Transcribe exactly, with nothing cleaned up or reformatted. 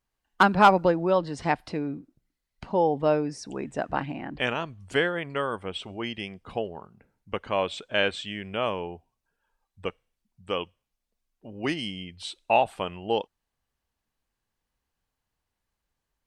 I probably will just have to pull those weeds up by hand. And I'm very nervous weeding corn because, as you know, the the weeds often look